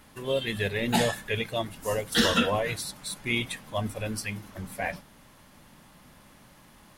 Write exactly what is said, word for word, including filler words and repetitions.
Server is a range of telecoms products for voice, speech, conferencing, and fax.